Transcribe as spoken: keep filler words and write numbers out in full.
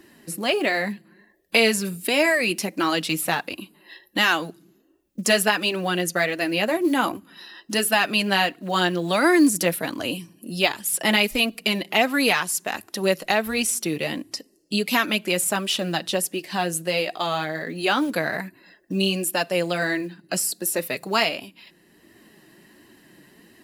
later is very technology savvy. Now, does that mean one is brighter than the other? No. Does that mean that one learns differently? Yes. And I think in every aspect, with every student, you can't make the assumption that just because they are younger means that they learn a specific way.